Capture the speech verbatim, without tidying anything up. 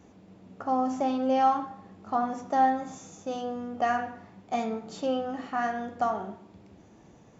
Koh Seng Leong Constance Singam and Chin Harn Tong